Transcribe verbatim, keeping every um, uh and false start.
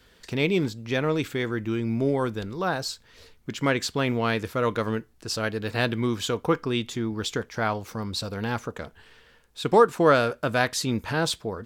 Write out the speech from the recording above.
Canadians generally favor doing more than less, which might explain why the federal government decided it had to move so quickly to restrict travel from southern Africa. Support for a, a vaccine passport